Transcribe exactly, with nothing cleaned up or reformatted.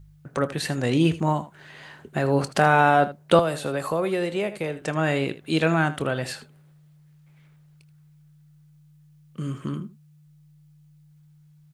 el propio senderismo, me gusta todo eso. De hobby yo diría que el tema de ir a la naturaleza. Ujú.